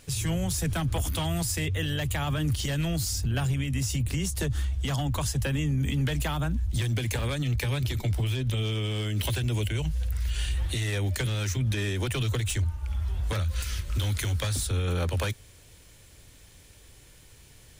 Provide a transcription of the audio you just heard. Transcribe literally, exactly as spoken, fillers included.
C'est important, c'est la caravane qui annonce l'arrivée des cyclistes. Il y aura encore cette année une, une belle caravane ? Il y a une belle caravane, une caravane qui est composée d'une trentaine de voitures et auquel on ajoute des voitures de collection. Voilà, donc on passe à peu près